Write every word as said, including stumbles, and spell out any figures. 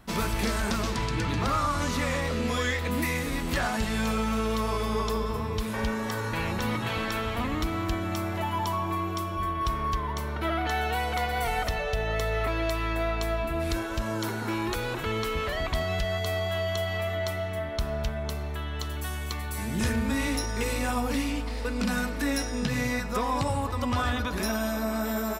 Banante ne do tamai baga